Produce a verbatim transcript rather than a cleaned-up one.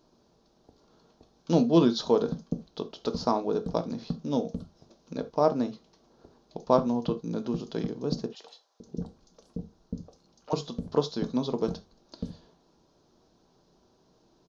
Ну, будуть сходи. Тут так само буде парний вхід. Ну, не парний. Бо парного тут не дуже то і вистачить. Можу тут просто вікно зробити.